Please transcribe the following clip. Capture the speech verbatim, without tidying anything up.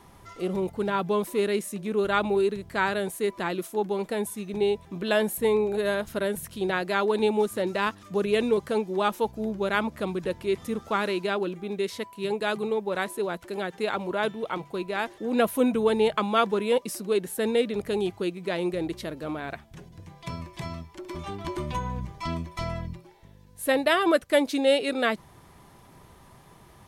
ir hun kuna bon ferai sigiro ramo ir karan se talifo bon kan signe blancing uh, franski na ga wani mo sanda boryanno kan guwa foku boram kan da ke tir kware ga walbinde shakki yanga guno borase wat kan ate amuradu am koiga una fundu wani amma boryan isugoi da sannai din kan yi koigi ga ingandi chargamara sanda mat kanci ne irna